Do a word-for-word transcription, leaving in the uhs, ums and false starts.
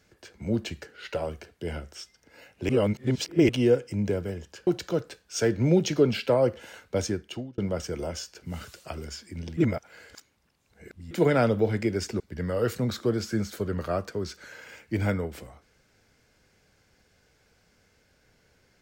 Mutig, stark, beherzt. Leon, nimmst Begier in der Welt. Gut Gott, seid mutig und stark. Was ihr tut und was ihr lasst, macht alles in Liebe. Mittwoch in einer Woche geht es los mit dem Eröffnungsgottesdienst vor dem Rathaus in Hannover.